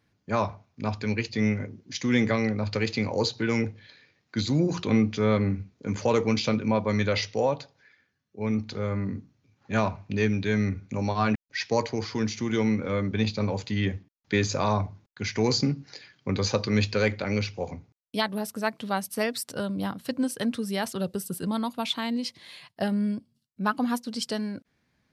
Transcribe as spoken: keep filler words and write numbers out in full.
ja, nach dem richtigen Studiengang, nach der richtigen Ausbildung gesucht und ähm, im Vordergrund stand immer bei mir der Sport. Und ähm, ja, neben dem normalen Sporthochschulenstudium äh, bin ich dann auf die B S A gestoßen und das hatte mich direkt angesprochen. Ja, du hast gesagt, du warst selbst ähm, ja, Fitness-Enthusiast oder bist es immer noch wahrscheinlich. Ähm, warum hast du dich denn